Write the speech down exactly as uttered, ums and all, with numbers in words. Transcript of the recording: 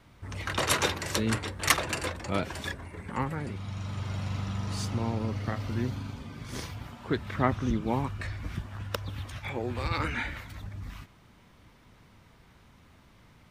See? But, alright. Small little property. Quick property walk. Hold on.